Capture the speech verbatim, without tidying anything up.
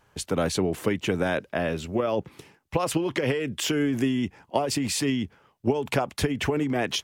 yesterday, so we'll feature that as well. Plus, we'll look ahead to the I C C World Cup T twenty match